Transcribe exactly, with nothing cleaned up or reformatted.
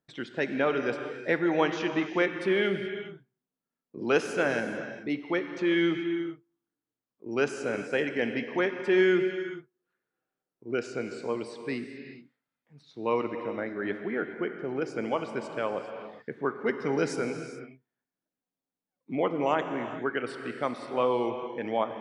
Sisters, take note of this. Everyone should be quick to listen. Be quick to listen. Say it again. Be quick to listen. Slow to speak and slow to become angry. If we are quick to listen, what does this tell us? If we're quick to listen, more than likely we're going to become slow in what?